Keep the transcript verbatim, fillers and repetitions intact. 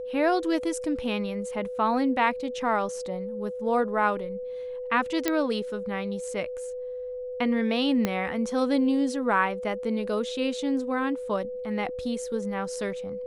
Harold with his companions had fallen back to Charleston with Lord Rawdon after the relief of ninety-six, and remained there until the news arrived that the negotiations were on foot and that peace was now certain.